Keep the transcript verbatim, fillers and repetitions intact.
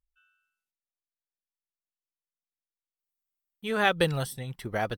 You have been listening to Rabbit